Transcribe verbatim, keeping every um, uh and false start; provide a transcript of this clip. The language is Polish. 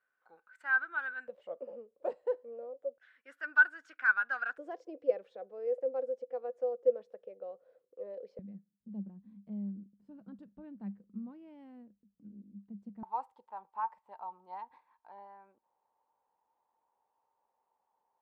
Chciałabym, ale będę w szoku. No to... Jestem bardzo ciekawa, dobra. To zacznij pierwsza, bo jestem bardzo ciekawa, co ty masz takiego y, u siebie. Dobra. Y, znaczy, powiem tak, moje te ciekawostki, tam fakty o mnie... Y,